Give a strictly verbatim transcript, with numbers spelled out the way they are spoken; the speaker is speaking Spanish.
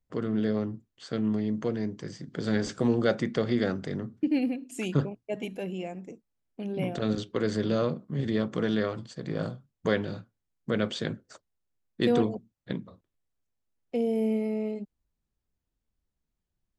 por un león. Son muy imponentes y pues es como un gatito gigante, ¿no? Sí, como un gatito gigante, un león. Entonces por ese lado me iría por el león. Sería buena, buena opción. ¿Y Qué bueno. tú? En- Eh,